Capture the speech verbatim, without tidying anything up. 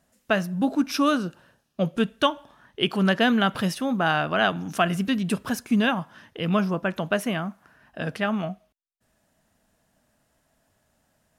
passe beaucoup de choses en peu de temps et qu'on a quand même l'impression, bah voilà, enfin les épisodes ils durent presque une heure et moi je vois pas le temps passer, hein, euh, clairement.